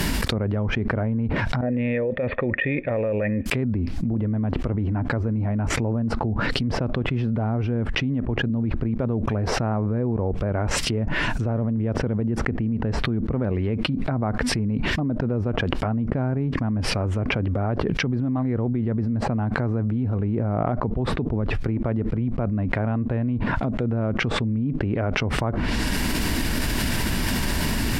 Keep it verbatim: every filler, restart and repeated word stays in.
ktoré ďalšie krajiny. A nie je otázkou či, ale len kedy budeme mať prvých nakazených aj na Slovensku. Kým sa totiž zdá, že v Číne počet nových prípadov klesá, v Európe rastie. Zároveň viaceré vedecké týmy testujú prvé lieky a vakcíny. Máme teda začať panikáriť, máme sa začať báť, čo by sme mali robiť, aby sme sa nákaze vyhli a ako postupovať v prípade prípadnej karantény a teda čo sú mýty a čo fakt.